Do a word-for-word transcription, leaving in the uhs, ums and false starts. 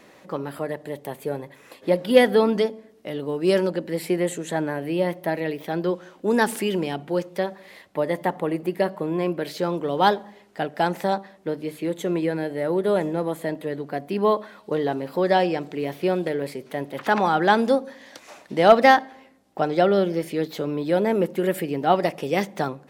con mejores prestaciones. Y aquí es donde el Gobierno que preside Susana Díaz está realizando una firme apuesta por estas políticas con una inversión global que alcanza los dieciocho millones de euros en nuevos centros educativos o en la mejora y ampliación de lo existente. Estamos hablando de obras, cuando yo hablo de los dieciocho millones me estoy refiriendo a obras que ya están